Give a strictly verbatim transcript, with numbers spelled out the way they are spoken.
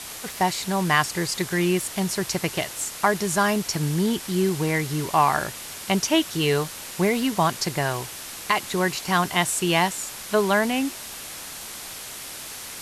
Professional master's degrees and certificates are designed to meet you where you are and take you where you want to go. At Georgetown S C S, the learning